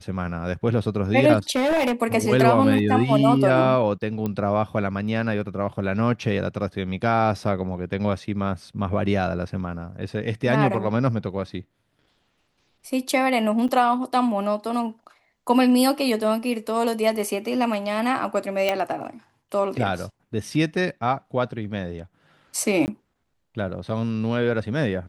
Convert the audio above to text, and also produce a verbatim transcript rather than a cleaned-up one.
semana. Después los otros Pero es días chévere, porque o así el vuelvo a trabajo no es tan mediodía monótono. o tengo un trabajo a la mañana y otro trabajo a la noche y a la tarde estoy en mi casa, como que tengo así más, más variada la semana. Ese- este año por lo Claro. menos me tocó así. Sí, chévere, no es un trabajo tan monótono como el mío, que yo tengo que ir todos los días de siete de la mañana a cuatro y media de la tarde. Todos los Claro, días. de siete a cuatro y media. Sí. Claro, son nueve horas y media.